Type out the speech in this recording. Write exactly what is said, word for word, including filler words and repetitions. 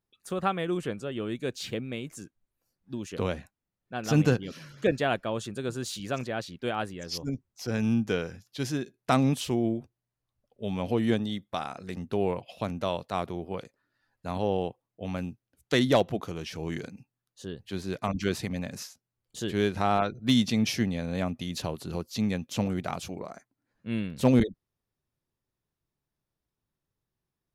除了他没入选之外，有一个前美子入选，对，那真的更加的高兴，这个是喜上加喜，对阿 Z 来说，真的就是当初我们会愿意把林多尔换到大都会，然后我们非要不可的球员是就是 Andres Gimenez， 是就是他历经去年的那样低潮之后，今年终于打出来，嗯，终于。